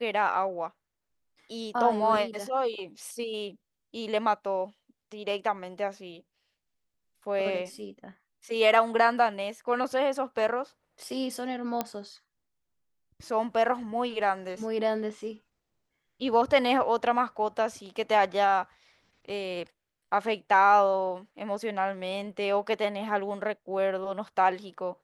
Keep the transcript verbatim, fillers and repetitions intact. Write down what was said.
que era agua. Y Ay, tomó Gorita, eso y sí, y le mató directamente así. Fue, pobrecita. sí, era un gran danés. ¿Conoces esos perros? Sí, son hermosos, Son perros muy grandes. muy grandes, sí. ¿Y vos tenés otra mascota así que te haya eh, afectado emocionalmente o que tenés algún recuerdo nostálgico?